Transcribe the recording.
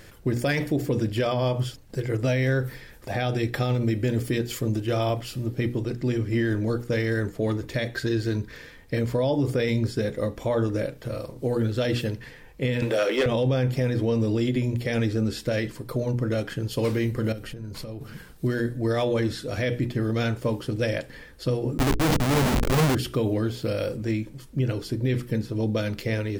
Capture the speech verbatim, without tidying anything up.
We're thankful for the jobs that are there, how the economy benefits from the jobs, from the people that live here and work there, and for the taxes and, and for all the things that are part of that uh, organization. And, uh, you know, Obion County is one of the leading counties in the state for corn production, soybean production, and so we're we're always happy to remind folks of that. So this underscores uh, the, you know, significance of Obion County